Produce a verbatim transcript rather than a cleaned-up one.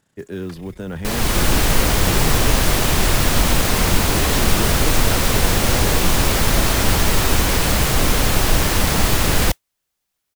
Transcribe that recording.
It is within a hand.